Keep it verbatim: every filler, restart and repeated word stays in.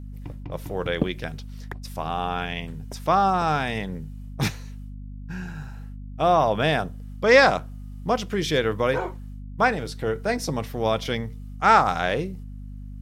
a four-day weekend. It's fine. It's fine. Oh, man. But yeah, much appreciated, everybody. My name is Kurt. Thanks so much for watching. I